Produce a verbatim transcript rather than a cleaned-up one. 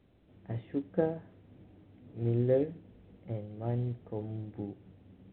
Ashoka, Bellur and Mankombu